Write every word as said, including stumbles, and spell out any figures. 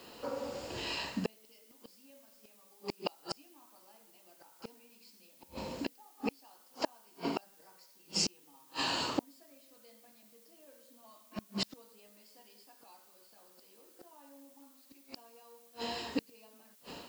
Bet, nu, ziema, ziema būtībā. Ziemā par laimi nevar rakt, ja vienīgi sniegu. Bet tā visādi citādi var rakstīt ziemā. Un es arī šodien paņēmu te dzējuļus no šo ziemu. Es arī sakārtoju savu dzējuļu krājumu manuskriptā jau. Tie apmēram